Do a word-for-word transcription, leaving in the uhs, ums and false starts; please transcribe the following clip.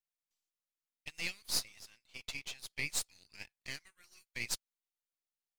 In the off-season, he teaches baseball at Amarillo Baseball.